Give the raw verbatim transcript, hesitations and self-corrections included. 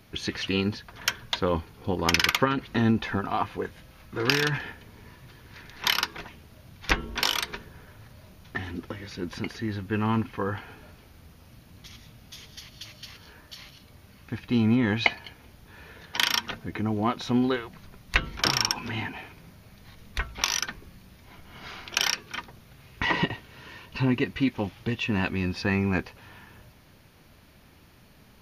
sixteens. So hold on to the front and turn off with the rear. And like I said, since these have been on for fifteen years, they're gonna want some lube. Oh man. I get people bitching at me and saying that